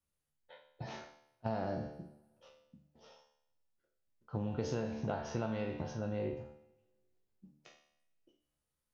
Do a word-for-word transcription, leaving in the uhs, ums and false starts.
Eh, comunque se, dai, se la merita, se la merita.